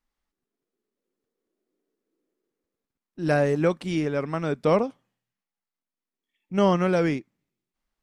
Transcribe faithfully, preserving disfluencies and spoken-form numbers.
¿La de Loki, el hermano de Thor? No, no la vi.